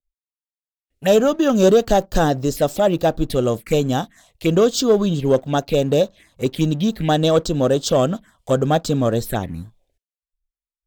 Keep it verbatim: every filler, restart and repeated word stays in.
Nairobi ong'ere kaka the safari capital of Kenya, kendo ochiwo winjruok makende e kind gik mane otimore chon kod matimore sani.